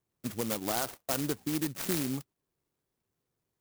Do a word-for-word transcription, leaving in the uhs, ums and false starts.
when the last undefeated team